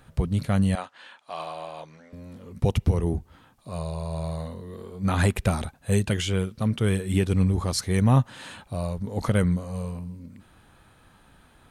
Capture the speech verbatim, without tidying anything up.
podnikania a podporu na hektár. Hej, takže tamto je jednoduchá schéma. Okrem